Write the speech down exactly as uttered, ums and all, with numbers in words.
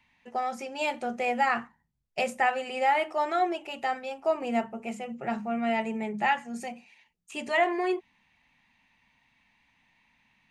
El conocimiento te da estabilidad económica y también comida, porque esa es la forma de alimentarse. Entonces, si tú eres muy